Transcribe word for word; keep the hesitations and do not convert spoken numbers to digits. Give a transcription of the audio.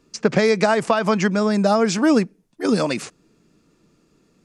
to pay a guy five hundred million dollars, really, really only